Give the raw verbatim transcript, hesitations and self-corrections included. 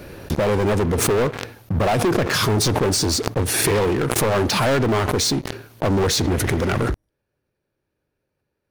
better than ever before. But I think the consequences of failure for our entire democracy are more significant than ever.